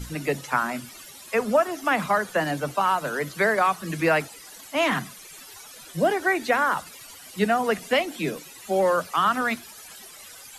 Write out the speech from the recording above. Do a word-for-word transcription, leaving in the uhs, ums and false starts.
a good time. It, what is my heart then as a father? It's very often to be like, man, what a great job. You know, like, thank you for honoring